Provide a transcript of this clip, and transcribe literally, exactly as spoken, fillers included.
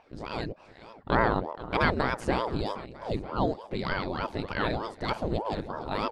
said, um, and I'm not saying, yeah, I think I was definitely good for that.